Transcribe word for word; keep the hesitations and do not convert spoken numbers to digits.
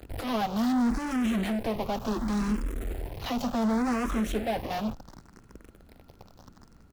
ก่อนหน้านี้ก็ยังเห็นทำตัวปกติดีใครจะไปรู้นะว่าเขาคิดแบบนั้น